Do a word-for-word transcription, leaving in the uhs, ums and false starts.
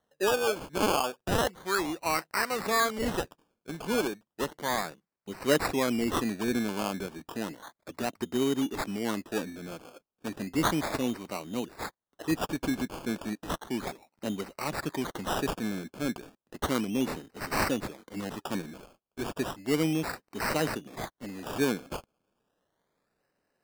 It is now ad-free on Amazon Music, included with Prime. With threats to our nation waiting around every corner, adaptability is more important than ever. When conditions change without notice, quick strategic thinking is crucial, and with obstacles consistent and impending, determination is essential in overcoming them. It's this willingness, decisiveness, and resilience